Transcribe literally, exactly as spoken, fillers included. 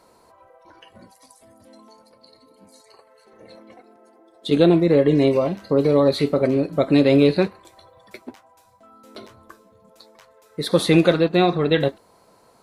Chicken अभी ready नहीं हुआ है, थोड़ी देर और ऐसे ही पकने पकने देंगे इसे। इसको सिम कर देते हैं और थोड़ी देर ढक